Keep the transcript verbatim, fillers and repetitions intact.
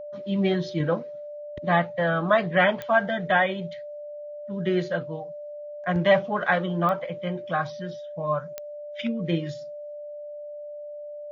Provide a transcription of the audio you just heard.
emails, you know, that uh, my grandfather died two days ago, and therefore I will not attend classes for few days.